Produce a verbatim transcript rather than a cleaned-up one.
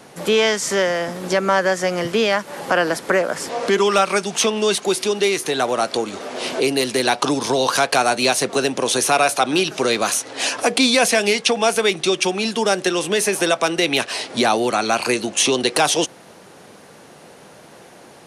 diez eh, llamadas en el día para las pruebas. Pero la reducción no es cuestión de este laboratorio. En el de la Cruz Roja cada día se pueden procesar hasta mil pruebas. Aquí ya se han hecho más de veintiocho mil durante los meses de la pandemia y ahora la reducción de casos